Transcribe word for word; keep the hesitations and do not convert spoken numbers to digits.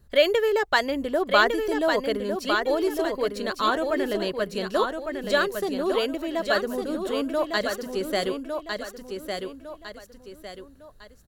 రెండువేల పన్నెండులో బాధితుల్లో ఒకరి నుంచి పోలీసులకు వచ్చిన ఆరోపణల నేపథ్యంలో జాన్సన్ను రెండువేల పదమూడు జూన్లో అరెస్టు చేశారు.